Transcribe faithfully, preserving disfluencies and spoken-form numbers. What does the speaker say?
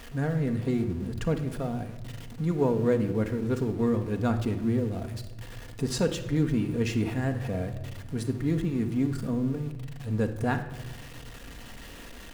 Marion Hayden, at twenty-five, knew already what her little world had not yet realized, that such beauty as she had had was the beauty of youth only, and that that